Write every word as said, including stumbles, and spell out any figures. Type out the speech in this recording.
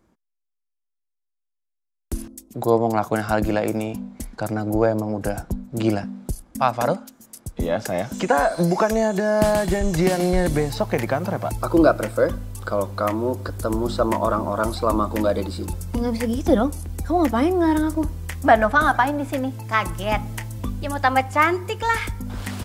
Gue mau ngelakuin hal gila ini karena gue emang udah gila. Pak Alvaro? Iya, saya. Kita bukannya ada janjiannya besok ya di kantor ya, Pak? Aku nggak prefer kalau kamu ketemu sama orang-orang selama aku nggak ada di sini. Nggak bisa gitu dong. Kamu ngapain ngelarang aku? Mbak Nova ngapain di sini? Kaget. Ya mau tambah cantik lah.